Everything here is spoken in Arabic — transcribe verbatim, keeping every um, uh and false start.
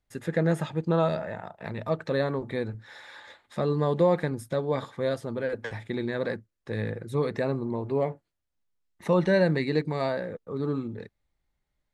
بس الفكره ان هي صاحبتنا انا يعني اكتر يعني وكده. فالموضوع كان استوخ، فهي اصلا بدات تحكي لي ان هي بدات آه، زهقت يعني من الموضوع. فقلت لها لما يجي لك ما قولوا له